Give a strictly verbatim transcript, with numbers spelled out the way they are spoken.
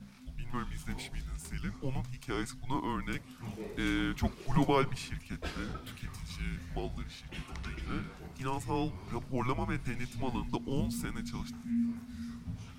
bilmiyorum izlemiş miydin Selim? Onun hikayesi buna örnek. Ee, çok global bir şirkette, tüketici malları şirketinde finansal raporlama ve denetim alanında on sene çalıştı.